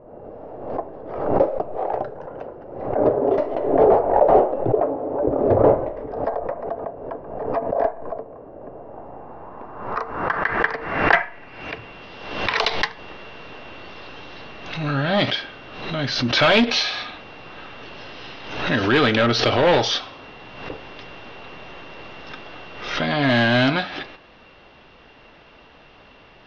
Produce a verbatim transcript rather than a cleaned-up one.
Alright, nice and tight. I really notice the holes. Fan.